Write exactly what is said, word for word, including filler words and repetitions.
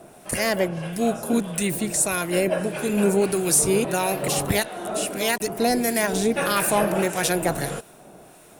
Avec beaucoup de défis qui s'en viennent, beaucoup de nouveaux dossiers. Donc, je suis prête, je suis prête, pleine d'énergie, en forme pour les prochaines quatre ans.